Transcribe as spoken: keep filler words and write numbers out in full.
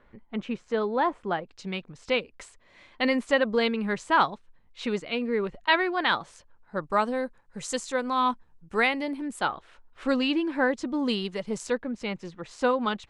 and she's still less likely to make mistakes. And instead of blaming herself, she was angry with everyone else, her brother, her sister-in-law, Brandon himself, for leading her to believe that his circumstances were so much